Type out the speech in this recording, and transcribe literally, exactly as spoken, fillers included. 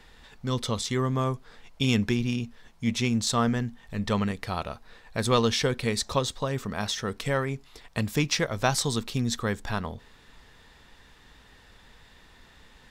Miltos Yuramo, Ian Beattie, Eugene Simon, and Dominic Carter, as well as showcase cosplay from Astro Carey and feature a Vassals of Kingsgrave panel.